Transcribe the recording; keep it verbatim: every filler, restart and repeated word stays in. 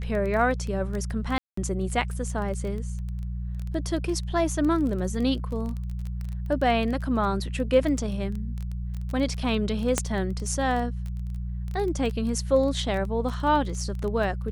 superiority over his companions in these exercises, but took his place among them as an equal, obeying the commands which were given to him when it came to his turn to serve, and taking his full share of all the hardest of the work which